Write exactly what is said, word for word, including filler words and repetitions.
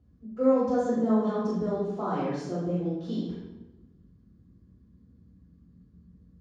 Girl doesn't know how to build fire, so they will keep.